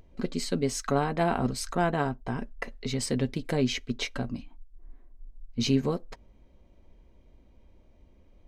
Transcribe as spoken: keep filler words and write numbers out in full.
proti sobě skládá a rozkládá tak, že se dotýkají špičkami. Život